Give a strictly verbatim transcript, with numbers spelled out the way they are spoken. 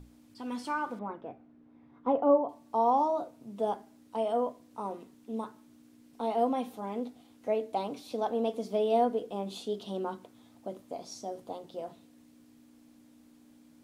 So I'm gonna start out the blanket. I owe all the I owe um my I owe my friend great thanks. She let me make this video and she came up with this. So thank you.